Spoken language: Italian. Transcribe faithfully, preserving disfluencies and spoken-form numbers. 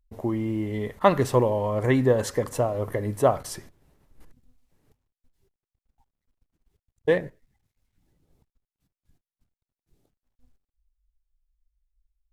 cui anche solo ridere, scherzare, organizzarsi. Sì.